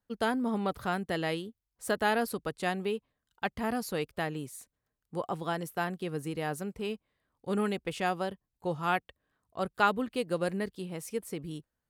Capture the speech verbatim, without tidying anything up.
سلطان محمد خان طلائی ستارہ سو پچانوے اٹھارہ سو اکتالیس وہ افغانستان کے وزیر اعظم تھے انہوں نے پشاور، کوہاٹ اور کابل کے گورنر کی حیثیت سے بھی